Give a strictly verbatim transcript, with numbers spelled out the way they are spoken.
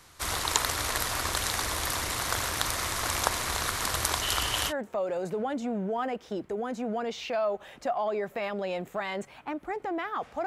Photos, the ones you want to keep, the ones you want to show to all your family and friends, and print them out. Put